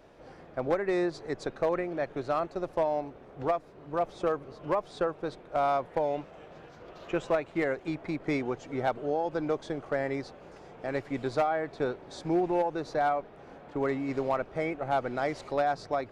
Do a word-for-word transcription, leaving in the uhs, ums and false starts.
And what it is, it's a coating that goes onto the foam, rough, rough surface, rough surface uh, foam, just like here, E P P, which you have all the nooks and crannies. And if you desire to smooth all this out to where you either want to paint or have a nice glass-like